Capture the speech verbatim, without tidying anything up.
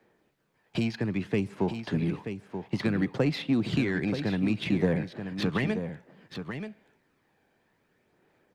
He's going to be faithful he's to you. Faithful he's going to replace you here, and he's going to meet you there. So Raymond, so Raymond,